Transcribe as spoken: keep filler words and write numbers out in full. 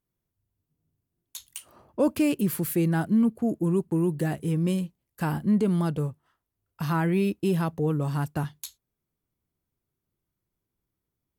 Oke ifufe na nnukwu urukpuru ga-eme ka ndị mmadụ ghara ịhapụ ụlọ ha taa.